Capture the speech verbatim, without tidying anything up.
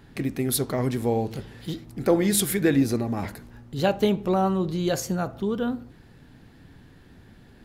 que ele tem o seu carro de volta. Então isso fideliza na marca. Já tem plano de assinatura?